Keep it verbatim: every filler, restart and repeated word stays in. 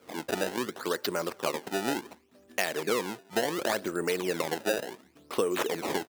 and measure the correct amount of product you need. Add it in, then add the remaining amount of wall. Close and close